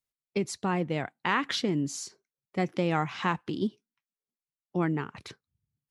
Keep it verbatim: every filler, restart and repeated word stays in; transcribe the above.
it's by their actions that they are happy or not.